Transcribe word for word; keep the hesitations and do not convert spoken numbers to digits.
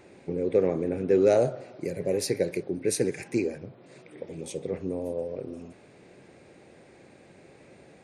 comunidad autónoma menos endeudada, y ahora parece que al que cumple se le castiga, ¿no? Nosotros no... no